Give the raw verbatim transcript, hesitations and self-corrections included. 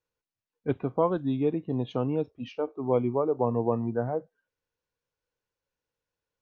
اتفاق دیگری که نشانی از پیشرفت والیبال بانوان می‌دهد